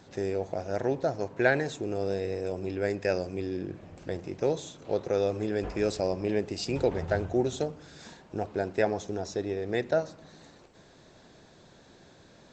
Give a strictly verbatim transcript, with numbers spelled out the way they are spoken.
Este, hojas de rutas, dos planes, uno de dos mil veinte a dos mil veintidós, otro de dos mil veintidós a dos mil veinticinco que está en curso. Nos planteamos una serie de metas